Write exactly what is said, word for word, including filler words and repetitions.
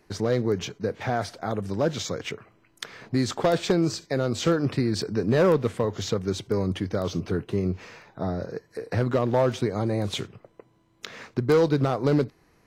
language that passed out of the legislature. These questions and uncertainties that narrowed the focus of this bill in two thousand thirteen uh, have gone largely unanswered. The bill did not limit